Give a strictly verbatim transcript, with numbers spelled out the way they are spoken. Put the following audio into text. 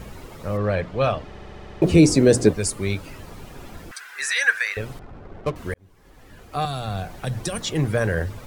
All right, well, in case you missed it this week, is innovative book grid. Uh, a Dutch inventor